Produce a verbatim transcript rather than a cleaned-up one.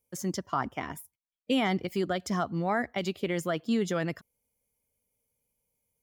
listen to podcasts. And if you'd like to help more educators like you join the